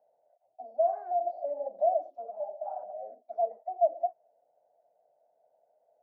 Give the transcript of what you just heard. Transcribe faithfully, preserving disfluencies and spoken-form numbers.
Я не через день, щоб гасати, як ти